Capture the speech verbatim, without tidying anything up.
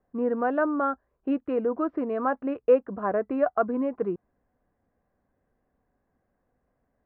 निर्मलम्मा ही तेलुगू सिनेमांतली एक भारतीय अभिनेत्री.